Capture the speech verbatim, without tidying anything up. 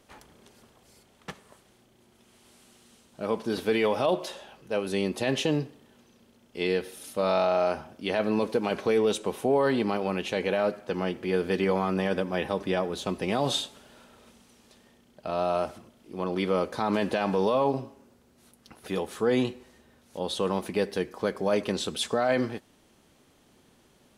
I hope this video helped. That was the intention. If uh, you haven't looked at my playlist before, you might want to check it out. There might be a video on there that might help you out with something else. Uh, you want to leave a comment down below, feel free. Also, don't forget to click like and subscribe.